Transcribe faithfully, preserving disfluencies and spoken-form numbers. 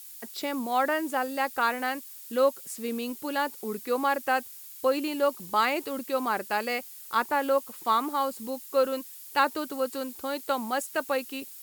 मातशें मॉडर्न जाल्ल्या कारणान लोक स्विमींग पुलांत उडक्यो मारतात पयलीं लोक बांयत उडक्यो मारताले आतां लोक फार्म हावस बूक करून तातूंत वचून थंय तो मस्त पैकी